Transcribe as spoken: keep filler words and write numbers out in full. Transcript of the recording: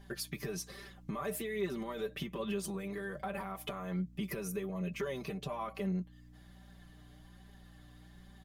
works, because my theory is more that people just linger at halftime because they want to drink and talk and